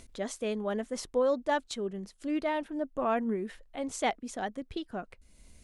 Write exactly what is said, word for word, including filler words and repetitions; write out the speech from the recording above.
Just then one of the spoiled dove children flew down from the barn roof and sat beside the peacock.